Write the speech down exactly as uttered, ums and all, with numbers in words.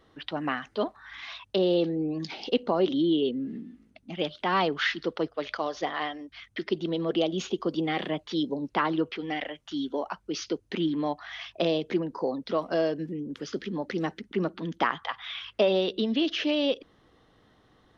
molto amato, e, e poi lì in realtà è uscito poi qualcosa più che di memorialistico, di narrativo, un taglio più narrativo a questo primo, eh, primo incontro, eh, questo primo, prima, prima puntata. Eh, invece